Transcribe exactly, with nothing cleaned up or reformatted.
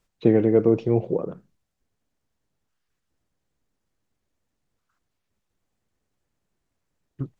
这个这个都挺火的。